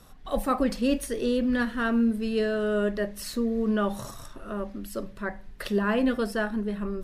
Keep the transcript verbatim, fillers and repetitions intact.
Auf Fakultätsebene haben wir dazu noch äh, so ein paar kleinere Sachen. Wir haben